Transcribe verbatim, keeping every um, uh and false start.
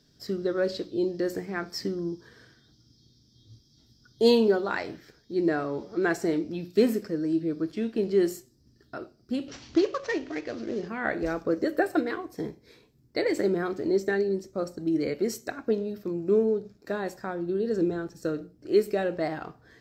to the relationship end. It doesn't have to end your life. You know, I'm not saying you physically leave here, but you can just, uh, people people take breakups really hard, y'all, but this, that's a mountain. That is a mountain. It's not even supposed to be there. If it's stopping you from doing what God's called you to do, it is a mountain. So it's got to bow.